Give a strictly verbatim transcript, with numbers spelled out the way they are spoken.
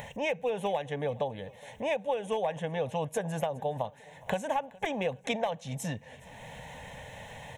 你也不能说完全没有动员，你也不能说完全没有做政治上的攻防，可是他并没有跟到极致。